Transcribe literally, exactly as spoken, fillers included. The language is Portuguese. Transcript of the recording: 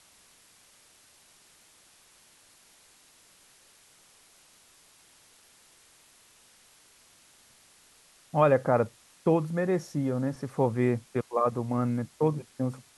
Olha, cara, todos mereciam, né, se for ver pelo lado humano, né, todos tinham